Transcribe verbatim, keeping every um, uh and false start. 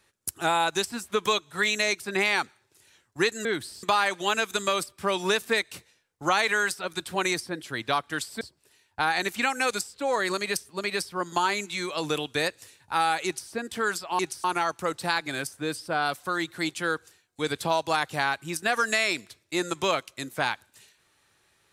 Uh, this is the book Green Eggs and Ham, written by one of the most prolific writers of the twentieth century, Doctor Seuss. Uh, and if you don't know the story, let me just let me just remind you a little bit. Uh, it centers on, it's on our protagonist, this uh, furry creature with a tall black hat. He's never named in the book, in fact.